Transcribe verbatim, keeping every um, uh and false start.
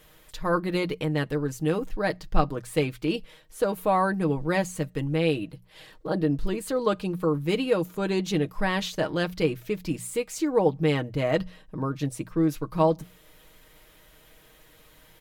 targeted and that there was no threat to public safety. So far, no arrests have been made. London police are looking for video footage in a crash that left a fifty-six-year-old man dead. Emergency crews were called to